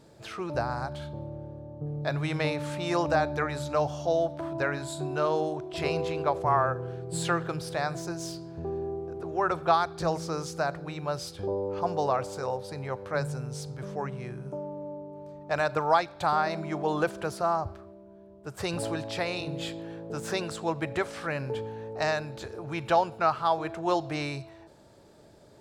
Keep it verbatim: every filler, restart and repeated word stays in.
through that, and we may feel that there is no hope, there is no changing of our circumstances, the Word of God tells us that we must humble ourselves in your presence before you. And at the right time, you will lift us up. The things will change. The things will be different. And we don't know how it will be.